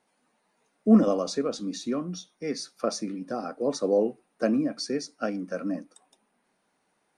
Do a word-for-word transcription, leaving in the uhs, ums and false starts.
Una de les seves missions és facilitar a qualsevol tenir accés a Internet.